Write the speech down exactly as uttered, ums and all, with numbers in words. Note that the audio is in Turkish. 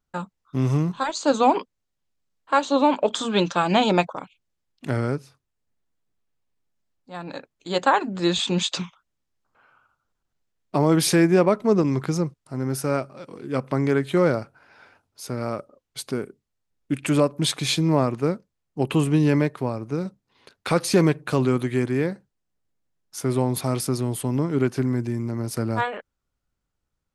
Hı hı. Her sezon her sezon otuz bin tane yemek var. Evet. Yani yeter diye düşünmüştüm. Ama bir şey diye bakmadın mı kızım? Hani mesela e, yapman gerekiyor ya. Mesela işte üç yüz altmış kişin vardı. otuz bin yemek vardı. Kaç yemek kalıyordu geriye? Sezon her sezon sonu üretilmediğinde mesela. Her